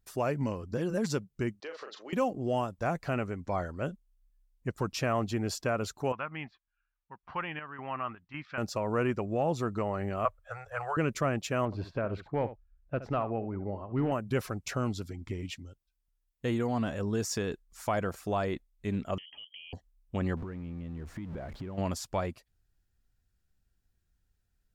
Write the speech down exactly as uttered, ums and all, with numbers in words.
flight mode. There, there's a big difference. We don't want that kind of environment if we're challenging the status quo. That means we're putting everyone on the defense already. The walls are going up, and, and we're going to try and challenge the status quo. That's not what we want. We want different terms of engagement. Yeah, you don't want to elicit fight or flight in other when you're bringing in your feedback. You don't want to spike